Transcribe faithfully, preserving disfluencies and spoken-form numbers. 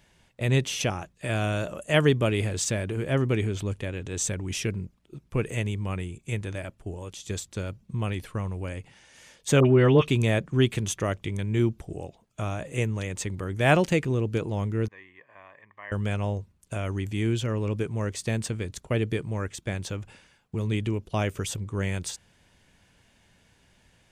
and it's shot. Uh, everybody has said, everybody who's looked at it has said we shouldn't put any money into that pool. It's just uh, money thrown away. So we're looking at reconstructing a new pool uh, in Lansingburgh. That'll take a little bit longer. The uh, environmental uh, reviews are a little bit more extensive. It's quite a bit more expensive. We'll need to apply for some grants.